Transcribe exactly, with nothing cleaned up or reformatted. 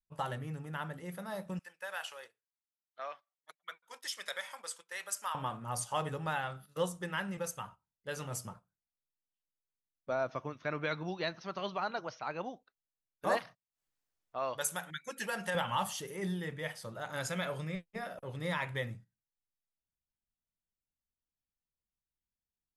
على مين ومين عمل ايه، فانا كنت متابع شويه. اه. ما كنتش متابعهم، بس كنت ايه بسمع مع مع اصحابي اللي هم غصب عني، بسمع لازم اسمع. ف- فكنت كانوا بيعجبوك يعني، انت سمعت غصب عنك بس عجبوك في الاخر. اه. اه. بس ما, ما كنتش بقى متابع، ما اعرفش ايه اللي بيحصل. لا، انا سامع اغنيه اغنيه عجباني.